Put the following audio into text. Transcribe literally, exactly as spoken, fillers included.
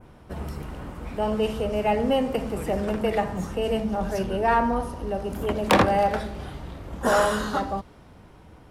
donde generalmente, especialmente las mujeres, nos relegamos, lo que tiene que ver con la